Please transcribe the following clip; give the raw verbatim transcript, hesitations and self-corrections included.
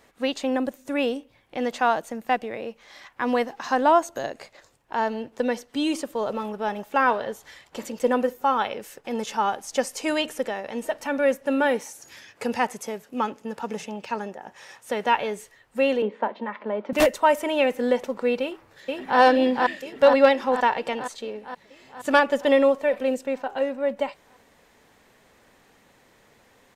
reaching number three in the charts in February. And with her last book, um, The Most Beautiful Among the Burning Flowers, getting to number five in the charts just two weeks ago. And September is the most competitive month in the publishing calendar. So that is really such an accolade. To do it twice in a year is a little greedy, um, but we won't hold that against you. Samantha's been an author at Bloomsbury for over a decade.